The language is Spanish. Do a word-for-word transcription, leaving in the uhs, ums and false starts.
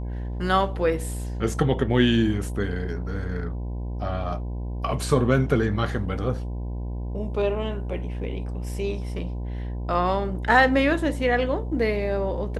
No, pues. Es como que muy, este, de, ah, absorbente la imagen, ¿verdad? Un perro en el periférico. Sí, sí. Um, ah, ¿me ibas a decir algo de o- otra?